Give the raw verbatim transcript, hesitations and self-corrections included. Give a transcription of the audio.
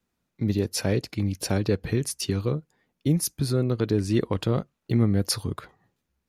Mit der Zeit ging die Zahl der Pelztiere, insbesondere der Seeotter, immer mehr zurück.